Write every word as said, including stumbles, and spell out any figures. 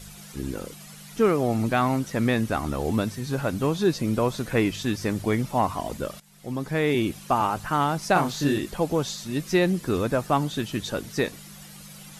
是的，就是我们刚刚前面讲的，我们其实很多事情都是可以事先规划好的，我们可以把它像是透过时间格的方式去呈现。